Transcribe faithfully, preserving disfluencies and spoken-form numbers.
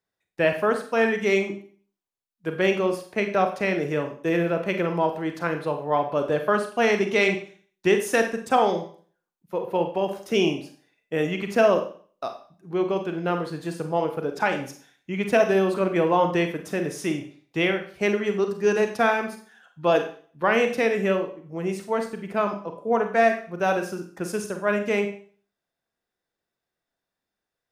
That first play of the game, the Bengals picked off Tannehill. They ended up picking him off three times overall. But that first play of the game did set the tone for, for both teams. And you can tell, uh, we'll go through the numbers in just a moment for the Titans. You can tell that it was going to be a long day for Tennessee. Derrick Henry looked good at times, but Ryan Tannehill, when he's forced to become a quarterback without a consistent running game,